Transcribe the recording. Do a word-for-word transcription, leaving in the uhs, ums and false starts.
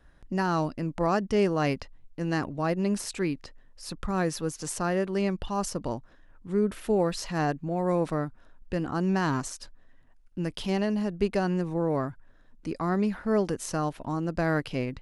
Now, in broad daylight, in that widening street, surprise was decidedly impossible. Rude force had, moreover, been unmasked, and the cannon had begun the roar. The army hurled itself on the barricade.